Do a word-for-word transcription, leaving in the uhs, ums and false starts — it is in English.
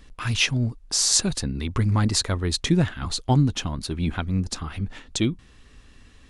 I shall certainly bring my discoveries to the house on the chance of you having the time to